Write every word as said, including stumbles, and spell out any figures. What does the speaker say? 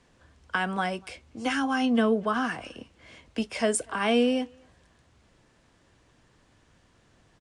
I'm like, now I know why. Because I